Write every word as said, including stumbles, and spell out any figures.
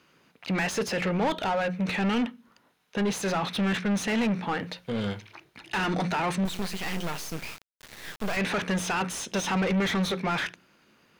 die meiste Zeit remote arbeiten können, dann ist das auch zum Beispiel ein Selling Point. Mhm. Ähm, und darauf muss man sich einlassen. Und einfach den Satz, das haben wir immer schon so gemacht,